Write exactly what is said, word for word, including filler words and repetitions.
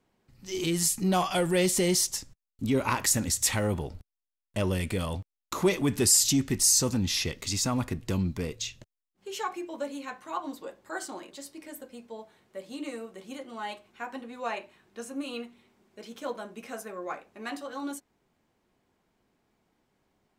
is not a racist. Your accent is terrible, L A girl. Quit with the stupid southern shit, because you sound like a dumb bitch. He shot people that he had problems with, personally. Just because the people that he knew, that he didn't like, happened to be white, doesn't mean that he killed them because they were white. And mental illness